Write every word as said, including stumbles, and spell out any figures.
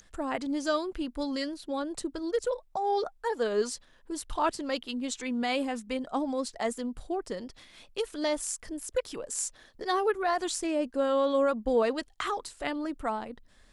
Pride in his own people lends one to belittle all others whose part in making history may have been almost as important, if less conspicuous, than I would rather say a girl or a boy without family pride.